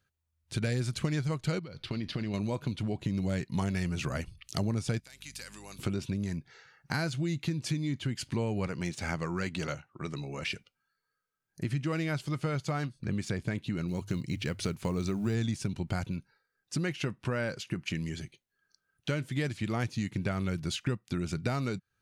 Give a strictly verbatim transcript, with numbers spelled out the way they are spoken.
Today is the twentieth of October, twenty twenty-one. Welcome to Walking the Way. My name is Ray. I want to say thank you to everyone for listening in as we continue to explore what it means to have a regular rhythm of worship. If you're joining us for the first time, let me say thank you and welcome. Each episode follows a really simple pattern. It's a mixture of prayer, scripture, and music. Don't forget, if you'd like to, you can download the script. There is a download